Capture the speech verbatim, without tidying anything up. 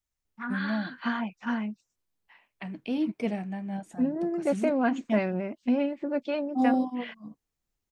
でも、ああ、はいはい。あの、榮倉奈々さんとうーん、か鈴木出てまし亜美ちゃんたよね。ええ、鈴木えみちゃん。そう。